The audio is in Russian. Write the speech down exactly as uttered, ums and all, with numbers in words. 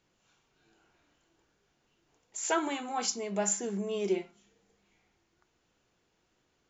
самые мощные басы в мире